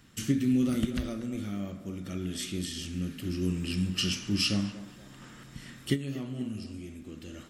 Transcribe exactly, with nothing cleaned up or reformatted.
Σπίτι μου όταν γίναγα δεν είχα πολύ καλές σχέσεις με τους γονείς μου, ξεσπούσα και νιώθα μόνος μου γενικότερα.